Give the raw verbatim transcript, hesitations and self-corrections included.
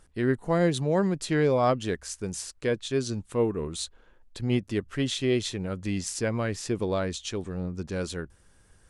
It requires more material objects than sketches and photos to meet the appreciation of these semi-civilized children of the desert.